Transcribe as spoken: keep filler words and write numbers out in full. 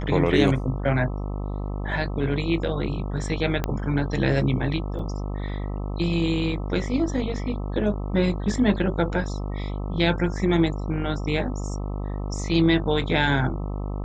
Por ejemplo, ella me Colorido. compró una, ajá, colorido y pues ella me compró una tela de animalitos. Y pues sí, o sea, yo sí creo, me, yo sí me creo capaz. Ya próximamente en unos días, sí me voy a